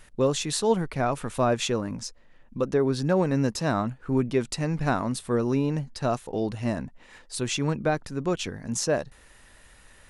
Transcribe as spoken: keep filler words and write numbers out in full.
Well, she sold her cow for five shillings, but there was no one in the town who would give ten pounds for a lean, tough old hen, so she went back to the butcher and said,